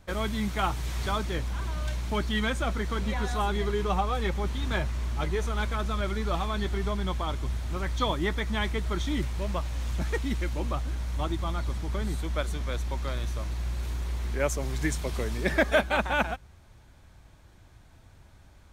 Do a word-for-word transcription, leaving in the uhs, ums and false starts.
Rodinka, čaute. Fotíme sa pri chodníku slávy v Lidl Havane, fotíme. A kde sa nachádzame v Lidl Havane pri Domino Parku. No tak čo, je pekne aj keď prší? Bomba. Je bomba. Mladý pán ako, spokojný? Super, super, spokojný som. Ja som vždy spokojný.